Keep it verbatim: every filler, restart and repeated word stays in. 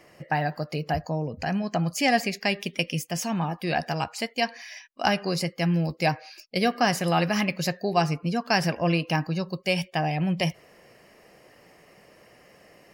päiväkotiin tai kouluun tai muuta, mutta siellä siis kaikki teki sitä samaa työtä, lapset ja aikuiset ja muut, ja, ja jokaisella oli, vähän niin kuin sä kuvasit, niin jokaisella oli ikään kuin joku tehtävä, ja mun tehtävä